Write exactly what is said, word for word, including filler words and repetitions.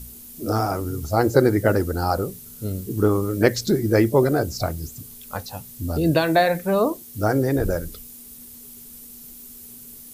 Songs అన్ని record అయిపోయినాయి ఆరు. ఇప్పుడు నెక్స్ట్ ఇది అయిపోగానే అది స్టార్ట్ చేస్తాం. అచ్చా, దాని డైరెక్టర్? దాన్ని నేనే డైరెక్టర్.